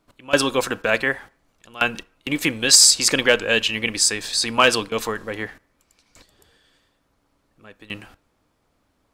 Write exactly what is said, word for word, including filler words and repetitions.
you might as well go for the back air and land. And if you miss, he's gonna grab the edge and you're gonna be safe. So you might as well go for it right here, in my opinion.